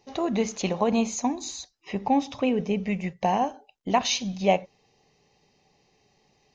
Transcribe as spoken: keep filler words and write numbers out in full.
Ce château de style Renaissance fut construit au début du par l'archidiacre.